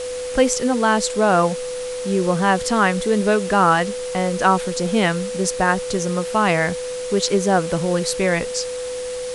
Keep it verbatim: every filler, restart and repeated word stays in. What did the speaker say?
Placed in the last row, you will have time to invoke God and offer to Him this baptism of fire, which is of the Holy Spirit.